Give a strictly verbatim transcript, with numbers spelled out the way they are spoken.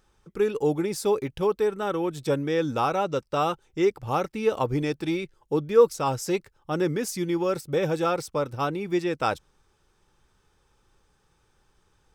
April ઓગણીસસો ઇઠ્ઠોતેરના રોજ જન્મેલ લારા દત્તા એક ભારતીય અભિનેત્રી, ઉદ્યોગસાહસિક અને મિસ યુનિવર્સ બે હજાર સ્પર્ધાની વિજેતા છે.